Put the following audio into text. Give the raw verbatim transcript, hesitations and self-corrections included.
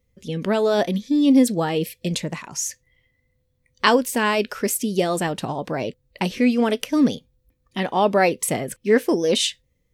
the umbrella, and he and his wife enter the house. Outside, Christy yells out to Albright, "I hear you want to kill me." And Albright says, "You're foolish."